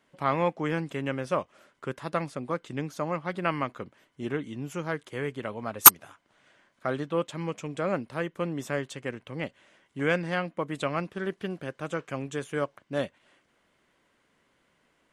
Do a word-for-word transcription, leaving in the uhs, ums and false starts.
방어 구현 개념에서 그 타당성과 기능성을 확인한 만큼 이를 인수할 계획이라고 말했습니다. 갈리도 참모총장은 타이푼 미사일 체계를 통해 유엔 해양법이 정한 필리핀 배타적 경제 수역 내